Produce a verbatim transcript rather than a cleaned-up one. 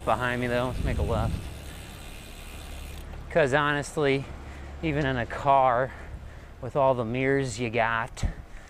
behind me though. Let's make a left. Because honestly, even in a car with all the mirrors you got,